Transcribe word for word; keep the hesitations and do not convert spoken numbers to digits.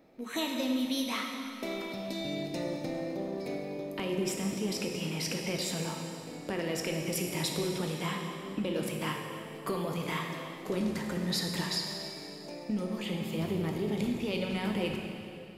Mujer de mi vida. Hay distancias que tienes que hacer solo, para las que necesitas puntualidad, velocidad, comodidad. Cuenta con nosotros. Nuevo Renfe Ave Madrid-Valencia en una hora y...